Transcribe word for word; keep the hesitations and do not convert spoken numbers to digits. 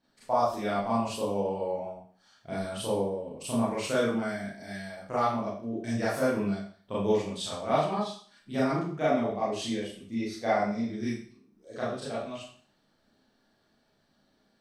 προσπάθεια πάνω στο, ε, στο, στο να προσφέρουμε ε, πράγματα που ενδιαφέρουν τον κόσμο της αγοράς μας, για να μην κάνουμε από παρουσίαση του τι έχει κάνει, επειδή εκατό τοις εκατό